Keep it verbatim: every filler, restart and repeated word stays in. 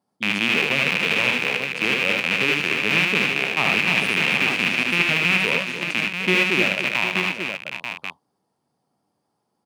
以及有关的要求，结合非是人民政府二零二四年大型公开工作及编制的本报告。